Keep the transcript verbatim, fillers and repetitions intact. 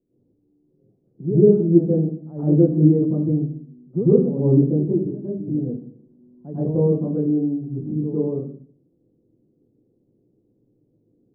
Here you can either create something good or you can take it, just seen it. I saw somebody in the seashore